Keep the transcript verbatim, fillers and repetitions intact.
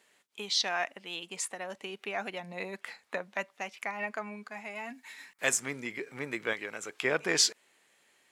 És a régi sztereotípia, hogy a nők többet pletykálnak a munkahelyen? Ez mindig, mindig megjön ez a kérdés.